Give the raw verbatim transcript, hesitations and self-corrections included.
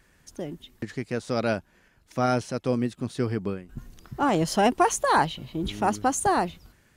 Bastante. O que, que a senhora faz atualmente com o seu rebanho? Ah, é só em pastagem, a gente hum. faz pastagem.